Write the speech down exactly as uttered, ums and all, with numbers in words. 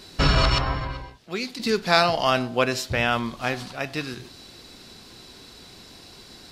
We could do a panel on what is spam. I I did it.